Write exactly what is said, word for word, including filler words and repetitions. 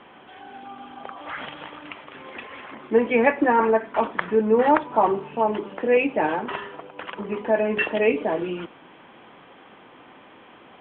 Want je hebt namelijk op de noordkant van Kreta, die Kreta, die